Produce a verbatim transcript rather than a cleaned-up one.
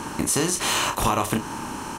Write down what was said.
quite often